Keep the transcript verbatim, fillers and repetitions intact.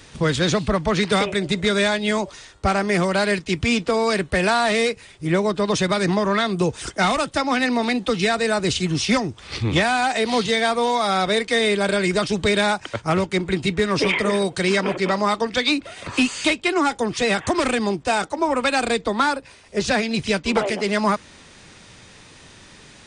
Pues esos propósitos sí. a principio de año para mejorar el tipito, el pelaje, y luego todo se va desmoronando. Ahora estamos en el momento ya de la desilusión. Ya hemos llegado a ver que la realidad supera a lo que en principio nosotros creíamos que íbamos a conseguir. ¿Y qué, qué nos aconseja? ¿Cómo remontar? ¿Cómo volver a retomar esas iniciativas bueno. que teníamos? A...